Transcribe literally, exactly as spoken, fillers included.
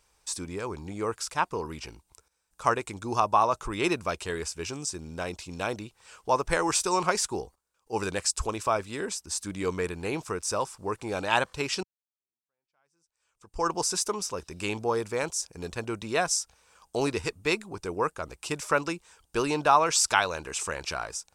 studio in New York's Capital Region. Kartik and Guha Bala created Vicarious Visions in nineteen ninety while the pair were still in high school. Over the next twenty-five years, the studio made a name for itself working on adaptations for portable systems like the Game Boy Advance and Nintendo D S, only to hit big with their work on the kid-friendly billion-dollar Skylanders franchise.